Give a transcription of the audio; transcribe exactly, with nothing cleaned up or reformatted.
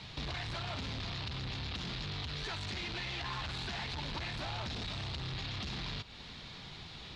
Just keep me out of sight.